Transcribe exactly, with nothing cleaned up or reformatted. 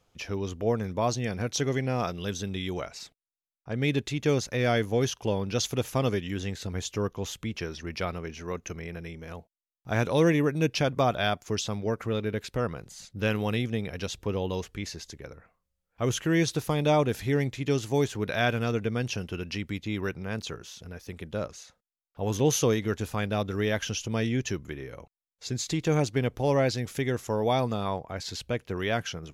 who was born in Bosnia and Herzegovina and lives in the U S. I made a Tito's A I voice clone just for the fun of it using some historical speeches, Rijanovic wrote to me in an email. I had already written a chatbot app for some work-related experiments. Then one evening I just put all those pieces together. I was curious to find out if hearing Tito's voice would add another dimension to the G P T written answers, and I think it does. I was also eager to find out the reactions to my YouTube video. Since Tito has been a polarizing figure for a while now, I suspect the reactions